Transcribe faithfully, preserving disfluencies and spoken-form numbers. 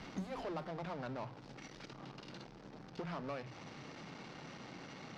ไอ้เหี้ยคนรักกันก็ทำงั้นเหรอกูถามหน่อย